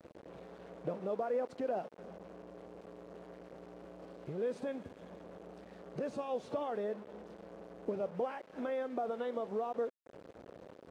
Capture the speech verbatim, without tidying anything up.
Don't nobody else get up. You listening? This all started with a black man by the name of Robert